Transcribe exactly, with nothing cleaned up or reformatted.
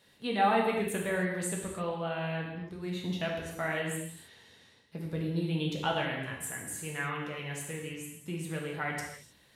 you know, I think it's a very reciprocal uh, relationship as far as everybody needing each other in that sense, you know, and getting us through these these really hard